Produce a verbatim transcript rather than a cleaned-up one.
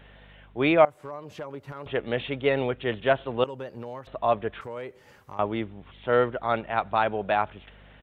We are from Shelby Township, Michigan, which is just a little bit north of Detroit. Uh, we've served on at Bible Baptist.